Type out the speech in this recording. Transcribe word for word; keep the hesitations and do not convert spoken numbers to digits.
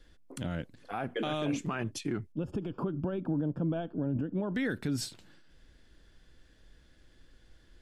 All right. I'm going to um, finish mine, too. Let's take a quick break. We're going to come back. We're going to drink more beer because